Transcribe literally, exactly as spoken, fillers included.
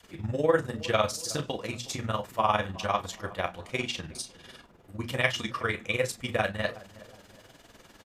more than just simple H T M L five and JavaScript applications. We can actually create A S P dot net